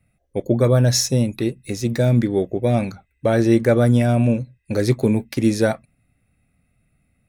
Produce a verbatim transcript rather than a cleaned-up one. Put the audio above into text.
okugabana ssente ezigambibwa okuba nga baazeegabanyaamu nga zikunukkiriza